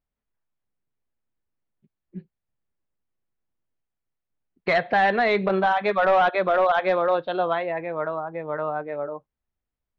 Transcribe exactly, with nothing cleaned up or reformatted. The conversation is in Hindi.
कहता है ना एक बंदा, आगे बढ़ो आगे बढ़ो आगे बढ़ो, चलो भाई आगे बढ़ो आगे बढ़ो आगे बढ़ो।